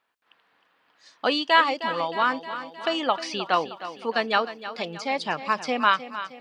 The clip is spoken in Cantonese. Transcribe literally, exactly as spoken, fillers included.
我依家喺銅鑼灣飛樂士道附近有停車場泊車嗎